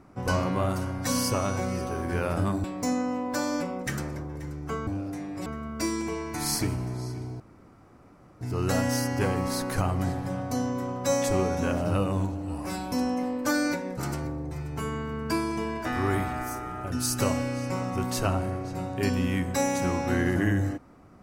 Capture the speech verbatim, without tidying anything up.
by my side again. See, the last day's coming to an end. Breathe and stop the time in you to be.